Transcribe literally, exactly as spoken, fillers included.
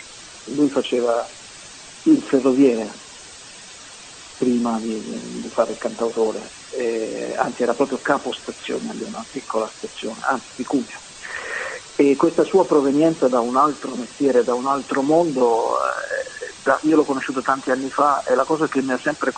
Lui faceva il ferroviere prima di, di fare il cantautore, eh, anzi era proprio capostazione di una piccola stazione, anzi di Cuneo. E questa sua provenienza da un altro mestiere, da un altro mondo, eh, da, io l'ho conosciuto tanti anni fa, e la cosa che mi ha sempre